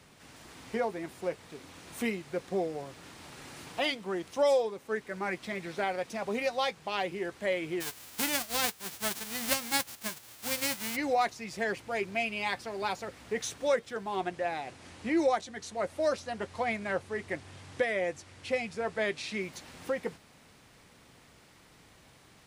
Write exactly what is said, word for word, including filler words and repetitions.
Heal the afflicted. Feed the poor. Angry, throw the freaking money changers out of the temple. He didn't like buy here, pay here. He didn't like this person. You young Mexicans, we need you. You watch these hair-sprayed maniacs over the last hour exploit your mom and dad. You watch them exploit. Force them to clean their freaking beds, change their bed sheets, freaking